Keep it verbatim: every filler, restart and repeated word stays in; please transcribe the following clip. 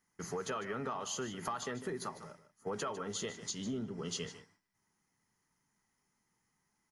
佛教原稿是已发现最早的佛教文献及印度文献。